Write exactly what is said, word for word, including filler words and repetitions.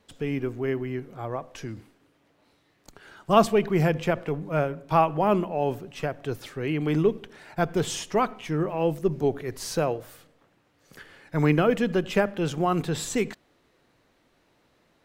speed of where we are up to. Last week we had chapter uh, part one of chapter three, and we looked at the structure of the book itself. And we noted that chapters one to six